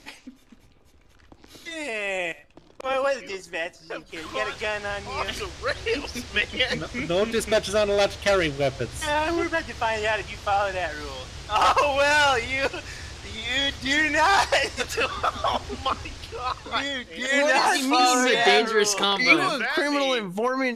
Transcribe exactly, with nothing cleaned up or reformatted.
Yeah. What was dispatch? You got a gun on you? Off the rails, man. No, no dispatch is not allowed to carry weapons. Uh, we're about to find out if you follow that rule. Oh well, you you do not. Oh my god. You do what not. What does he mean? A dangerous combo. You a criminal informant.